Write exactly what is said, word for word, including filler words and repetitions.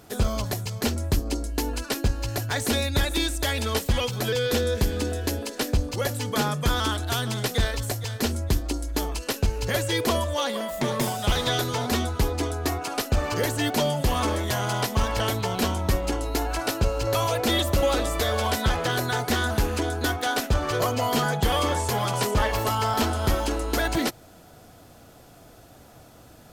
love. I say now this kind of love, where to Baba and Annie get. Here's the bomb why you feel no no. Here's the bomb why ya maka no no. All these boys they want naka naka naka. Omo I just want to wife.